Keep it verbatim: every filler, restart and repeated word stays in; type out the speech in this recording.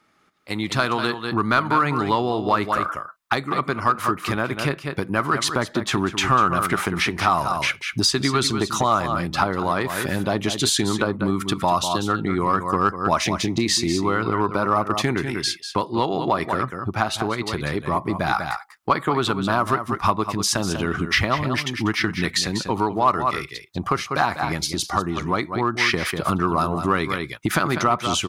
And you titled it, Remembering Lowell Weicker. I grew up in Hartford, Connecticut, but never expected to return after finishing college. The city was in decline my entire life, and I just assumed I'd move to Boston or New York or Washington, D C, where there were better opportunities. But Lowell Weicker, who passed away today, brought me back. Weicker was a maverick Republican senator who challenged Richard Nixon over Watergate and pushed back against his party's rightward shift under Ronald Reagan. He finally dropped his